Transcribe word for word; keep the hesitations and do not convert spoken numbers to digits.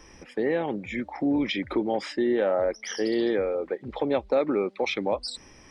faire. Du coup, j'ai commencé à créer euh, bah, une première table pour chez moi.